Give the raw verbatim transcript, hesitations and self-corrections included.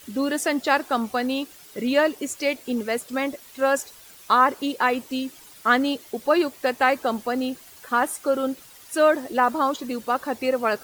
दूरसंचार company, real estate investment trust REIT आनी उपयुक्तताय कंपनी खास करून चड लाभांश दिवपा खातीर वळख